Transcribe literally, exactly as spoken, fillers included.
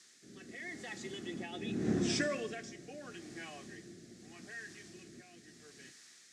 My parents actually lived in Calgary. Cheryl was actually born in Calgary. My parents used to live in Calgary for a bit.